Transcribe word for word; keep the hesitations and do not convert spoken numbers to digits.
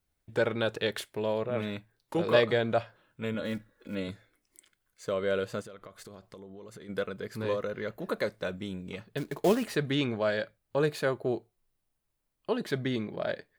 Internet Explorer, niin. Kuka... legenda. Niin, no, in... niin. Se on vielä jossain siellä kaksituhattaluvulla se Internet Explorer. Niin. Ja kuka käyttää Bingiä? En, oliko se Bing vai oliko se joku... Oliko se Bing vai